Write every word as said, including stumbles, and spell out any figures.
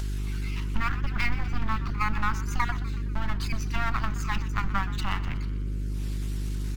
Nach dem Ende seiner Gouverneurzeit wurde Tisdale als Rechtsanwalt tätig.